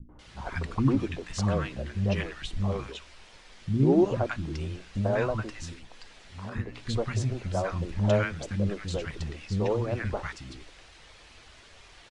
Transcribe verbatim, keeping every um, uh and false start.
had concluded this kind and generous proposal, Lord Aberdeen fell at his feet, and expressing himself in terms that demonstrated his joy and gratitude,